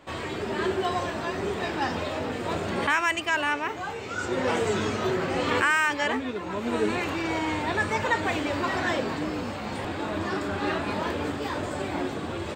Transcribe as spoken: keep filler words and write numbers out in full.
हवा निकाल हवा आ अगर